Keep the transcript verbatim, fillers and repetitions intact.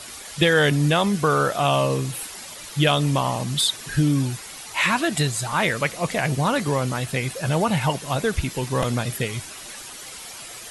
there are a number of young moms who have a desire, like, okay, I want to grow in my faith and I want to help other people grow in my faith.